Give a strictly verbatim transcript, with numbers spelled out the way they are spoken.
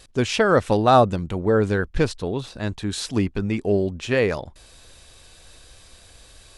The sheriff allowed them to wear their pistols and to sleep in the old jail.